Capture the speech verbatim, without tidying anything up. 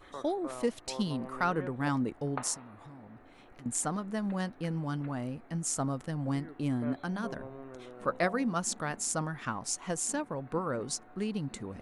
whole fifteen crowded around the old Singer home, and some of them went in one way and some of them went in another. For every muskrat summer house has several burrows leading to it.